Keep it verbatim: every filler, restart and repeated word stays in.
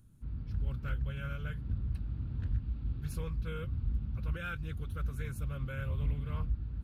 sportágban jelenleg. Viszont hát ami árnyékot vet az én szemembe erre a dologra,